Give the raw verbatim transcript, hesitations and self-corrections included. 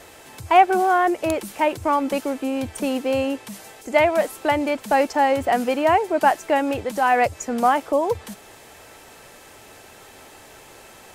Hey everyone, it's Kate from Big Review T V. Today we're at Splendid Photos and Video. We're about to go and meet the director, Michael.